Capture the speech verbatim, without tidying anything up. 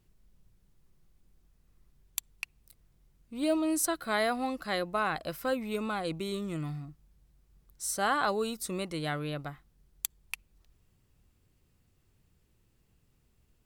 Wiem nsakrae ho nkaeba a ɛfa wiem a ɛbɛyɛ nwunu ho. Saa awo yi tumi de yare ba.